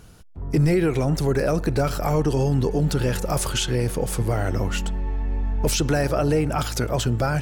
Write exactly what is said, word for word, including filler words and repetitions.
In Nederland worden elke dag oudere honden onterecht afgeschreven of verwaarloosd. Of ze blijven alleen achter als hun baasje